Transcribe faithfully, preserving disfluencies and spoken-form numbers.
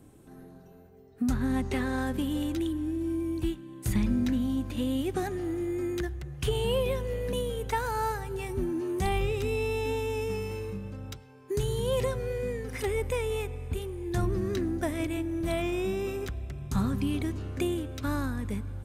മാതാവേ നിന്റെ സന്നിധി വന്നു കീഴുന്നിതാ ഞങ്ങൾ നീറും ഹൃദയത്തിൻ നൊമ്പരങ്ങൾ അവിടുത്തെ പാദത്തിൽ